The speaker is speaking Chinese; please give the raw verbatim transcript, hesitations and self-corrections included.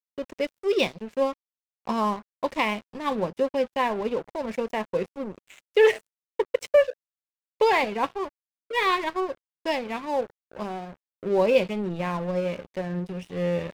就特别敷衍，就说哦 OK， 那我就会在我有空的时候再回复你，就是就是对，然后对啊，然后对，然后呃，我也跟你一样，我也跟就是